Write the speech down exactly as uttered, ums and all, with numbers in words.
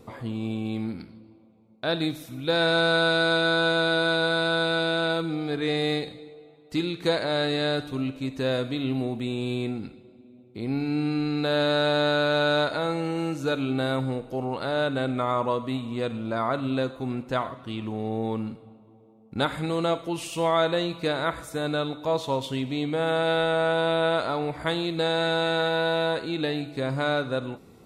الرحيم ألف لام ر تلك آيات الكتاب المبين إنا أنزلناه قرآنا عربيا لعلكم تعقلون نحن نقص عليك أحسن القصص بما أوحينا إليك هذا القرآن